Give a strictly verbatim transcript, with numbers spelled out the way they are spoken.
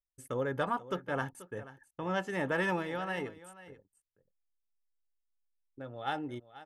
そう俺黙っとくから、つって。友達には誰にも言わないよ、つって。でも、アンディ